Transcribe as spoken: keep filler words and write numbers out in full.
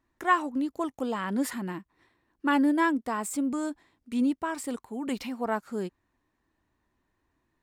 ग्राहकनि कलखौ लानो साना, मानोना आं दासिमबो बिनि पार्सेलखौ दैथायहराखै।